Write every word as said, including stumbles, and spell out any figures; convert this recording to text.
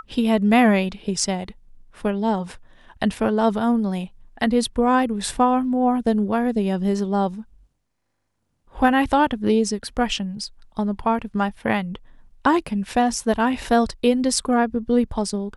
He had married, he said, for love, and for love only, and his bride was far more than worthy of his love. When I thought of these expressions on the part of my friend, I confess that I felt indescribably puzzled.